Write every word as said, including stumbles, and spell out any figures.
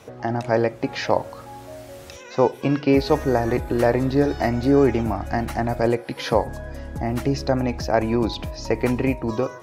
anaphylactic shock. So in case of laryngeal angioedema and anaphylactic shock, antihistaminics are used secondary to the